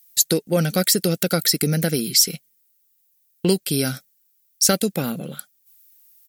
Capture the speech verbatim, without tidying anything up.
vuonna kaksituhattakaksikymmentäviisi. Lukija Satu Paavola.